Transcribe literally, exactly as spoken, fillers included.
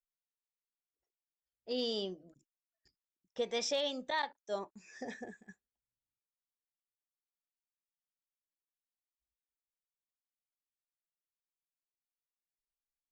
Y que te llegue intacto.